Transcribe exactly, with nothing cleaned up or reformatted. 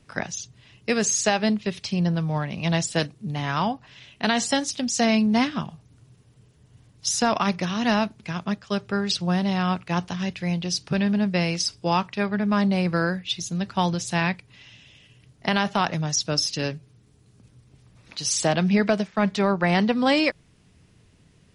Chris. It was seven fifteen in the morning. And I said, now? And I sensed him saying, now. So I got up, got my clippers, went out, got the hydrangeas, put them in a vase, walked over to my neighbor. She's in the cul-de-sac. And I thought, am I supposed to just set them here by the front door randomly?